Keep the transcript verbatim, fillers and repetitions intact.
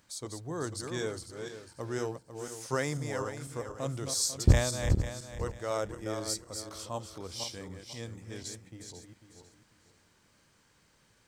So the words give a real framework for understanding what God is accomplishing in his people.